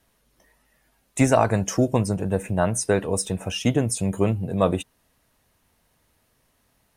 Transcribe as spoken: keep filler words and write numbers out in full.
Diese Agenturen sind in der Finanzwelt aus den verschiedensten Gründen immer wichtiger.